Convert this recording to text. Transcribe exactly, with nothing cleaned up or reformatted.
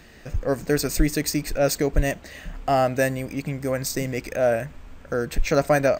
or if there's a three sixty uh, scope in it, um, then you, you can go and say make uh, or try to find out